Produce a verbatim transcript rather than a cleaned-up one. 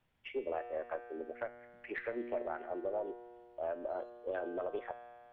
شغله قسم المشاة في خمسة طبعا عندنا ملابيخ